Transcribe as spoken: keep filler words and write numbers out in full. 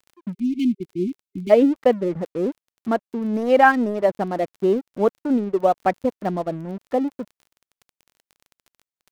ಜೀವಂತಿಕೆ, ದೈಹಿಕ ದೃಢತೆ ಮತ್ತು ನೇರ ನೇರ ಸಮರಕ್ಕೆ ಒತ್ತು ನೀಡುವ ಪಠ್ಯಕ್ರಮವನ್ನು ಕಲಿಸುತ್ತದೆ.